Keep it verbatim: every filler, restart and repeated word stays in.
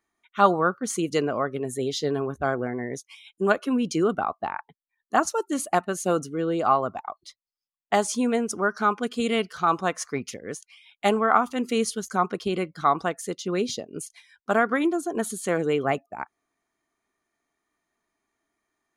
how we're perceived in the organization and with our learners, and what can we do about that? That's what this episode's really all about. As humans, we're complicated, complex creatures, and we're often faced with complicated, complex situations, but our brain doesn't necessarily like that.